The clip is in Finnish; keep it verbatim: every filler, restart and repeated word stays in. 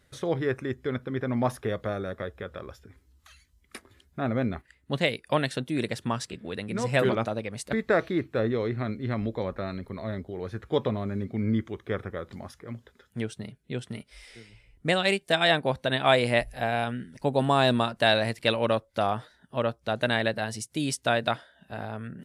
ohjeet liittyen, että miten on maskeja päällä ja kaikkea tällaista. Näillä mennään. Mutta hei, onneksi on tyylikäs maski kuitenkin, no, niin se helpottaa kyllä tekemistä. Pitää kiittää, joo, ihan, ihan mukava tämä niin ajankuuluva. Sitten kotona on ne niin niput kertakäyttömaskeja. Mutta... Just niin, just niin. Kyllä. Meillä on erittäin ajankohtainen aihe. Ähm, koko maailma tällä hetkellä odottaa. odottaa. Tänään eletään siis tiistaita. Ähm,